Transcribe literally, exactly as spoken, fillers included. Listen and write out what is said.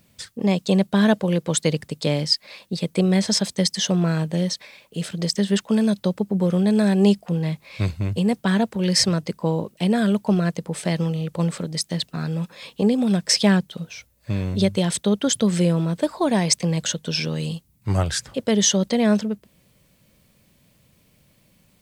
Ναι, και είναι πάρα πολύ υποστηρικτικές, γιατί μέσα σε αυτές τις ομάδες οι φροντιστές βρίσκουν έναν τόπο που μπορούν να ανήκουν. Mm-hmm. Είναι πάρα πολύ σημαντικό. Ένα άλλο κομμάτι που φέρνουν λοιπόν οι φροντιστές πάνω είναι η μοναξιά τους. Mm. Γιατί αυτό τους το βίωμα δεν χωράει στην έξω τους ζωή. Μάλιστα. Οι περισσότεροι άνθρωποι